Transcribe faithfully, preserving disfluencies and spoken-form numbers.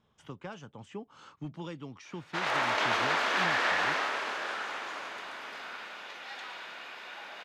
Stockage, attention, vous pourrez donc chauffer dans le congèle.